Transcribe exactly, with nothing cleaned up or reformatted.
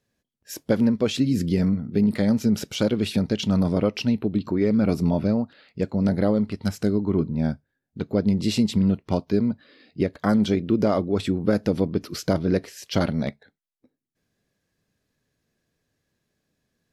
Z pewnym poślizgiem wynikającym z przerwy świąteczno-noworocznej publikujemy rozmowę, jaką nagrałem piętnastego grudnia, dokładnie dziesięć minut po tym, jak Andrzej Duda ogłosił weto wobec ustawy Lex Czarnek.